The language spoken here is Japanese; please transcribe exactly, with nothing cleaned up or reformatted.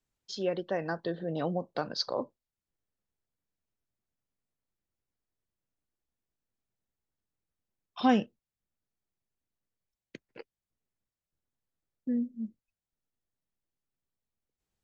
しやりたいなというふうに思ったんですか？はい。うん